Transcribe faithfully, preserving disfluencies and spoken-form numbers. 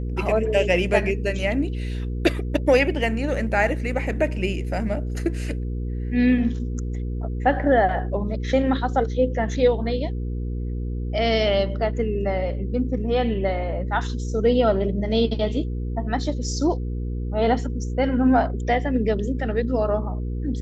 دي كانت حاجة هقول غريبة كان. جدا يعني. وهي بتغني له انت عارف ليه بحبك ليه، فاهمة؟ مم. فاكرة أغنية فيلم حصل خير، كان فيه أغنية آه بتاعت ال- البنت اللي هي ال- معرفش السورية ولا اللبنانية دي، كانت ماشية في السوق وهي لابسة فستان، وهما التلاتة متجوزين كانوا بيجروا وراها.